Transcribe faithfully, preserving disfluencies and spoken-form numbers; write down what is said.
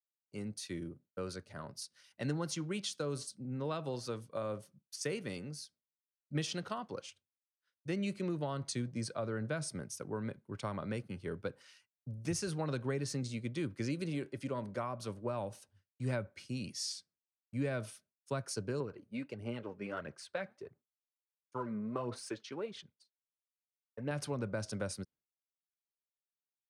into those accounts. And then once you reach those levels of, of savings, mission accomplished. Then you can move on to these other investments that we're, we're talking about making here. But this is one of the greatest things you could do, because even if you, if you don't have gobs of wealth, you have peace. You have flexibility. You can handle the unexpected for most situations. And that's one of the best investments.